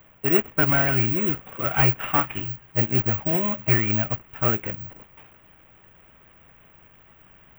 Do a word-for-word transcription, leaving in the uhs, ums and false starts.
It is primarily used for ice hockey and is the home arena of Pelicans.